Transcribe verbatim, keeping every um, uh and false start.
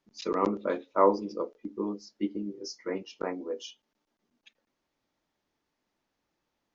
surrounded by thousands of people speaking a strange language.